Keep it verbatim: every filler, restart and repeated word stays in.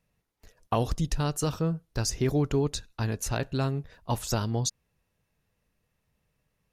Auch die Tatsache, dass Herodot eine Zeit lang auf Samos